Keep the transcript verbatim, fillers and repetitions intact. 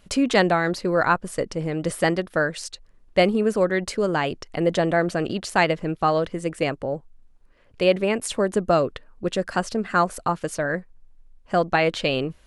Two gendarmes who were opposite to him descended first. Then he was ordered to alight, and the gendarmes on each side of him followed his example. They advanced towards a boat, which a custom house officer held by a chain.